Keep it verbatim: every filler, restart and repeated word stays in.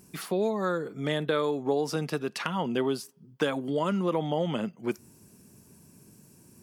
Before Mando rolls into the town, there was that one little moment with